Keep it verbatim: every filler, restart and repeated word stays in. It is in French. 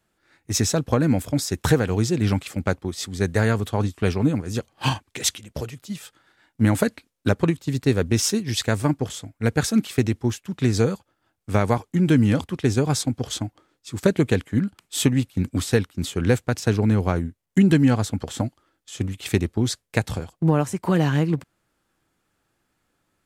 Et c'est ça le problème. En France, c'est très valorisé, les gens qui font pas de pause. Si vous êtes derrière votre ordi toute la journée, on va se dire oh, « qu'est-ce qu'il est productif ?» Mais en fait, la productivité va baisser jusqu'à vingt pour cent. La personne qui fait des pauses toutes les heures va avoir une demi-heure toutes les heures à cent pour cent. Si vous faites le calcul, celui qui, ou celle qui ne se lève pas de sa journée aura eu une demi-heure à cent pour cent, celui qui fait des pauses, quatre heures. Bon, alors c'est quoi la règle ?